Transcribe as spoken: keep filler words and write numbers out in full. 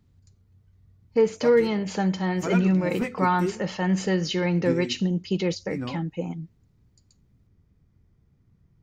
Okay. Historians sometimes Voilà, le enumerate mauvais Grant's côté offensives during the de, Richmond-Petersburg you know, campaign.